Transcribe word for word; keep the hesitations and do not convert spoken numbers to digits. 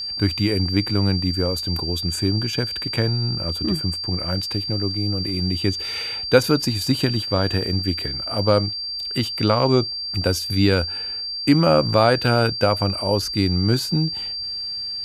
durch die Entwicklungen, die wir aus dem großen Filmgeschäft kennen, also die mhm. fünf Punkt eins Technologien und ähnliches. Das wird sich sicherlich weiterentwickeln. Aber ich glaube, dass wir immer weiter davon ausgehen müssen,